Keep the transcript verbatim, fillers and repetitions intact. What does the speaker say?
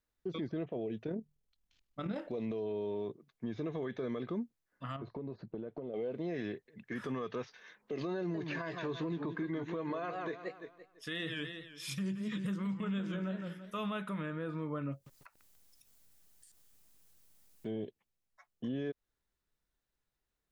Es mi escena favorita, ¿Mande? cuando mi escena favorita de Malcolm es Ajá. cuando se pelea con la Bernie y el grito no de atrás. Perdona el muchacho, su único crimen fue amarte. Sí, sí, es muy buena escena. Todo mal con meme es muy bueno. Eh, y